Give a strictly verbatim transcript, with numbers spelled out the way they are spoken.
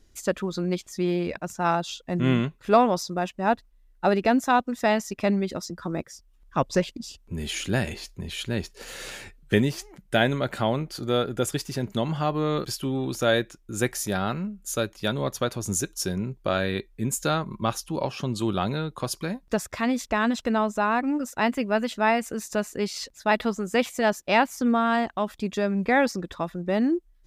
Tattoos und nichts wie Asajj in mhm. Clone Wars zum Beispiel hat. Aber die ganz harten Fans, die kennen mich aus den Comics. Hauptsächlich. Nicht schlecht, nicht schlecht. Wenn ich deinem Account oder das richtig entnommen habe, bist du seit sechs Jahren, seit Januar zwanzig siebzehn bei Insta. Machst du auch schon so lange Cosplay? Das kann ich gar nicht genau sagen. Das Einzige, was ich weiß, ist, dass ich zwanzig sechzehn das erste Mal auf die German Garrison getroffen bin.